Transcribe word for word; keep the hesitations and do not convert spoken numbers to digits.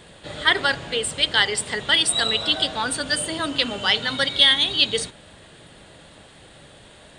her work place पे कार्यस्थल पर इस कमेटी के कौन सदस्य हैं, उनके मोबाइल नंबर क्या हैं, ये डिस्प्ले